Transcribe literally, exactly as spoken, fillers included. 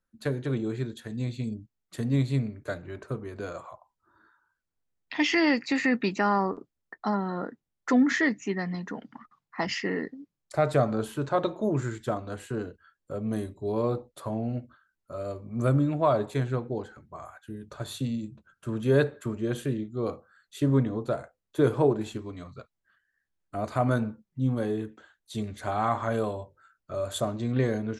这个这个游戏的沉浸性沉浸性感觉特别的好。它是就是比较呃中世纪的那种吗？还是他讲的是他的故事，讲的是呃美国从呃文明化的建设过程吧，就是他西主角主角是一个西部牛仔，最后的西部牛仔，然后他们因为警察还有呃赏金猎人的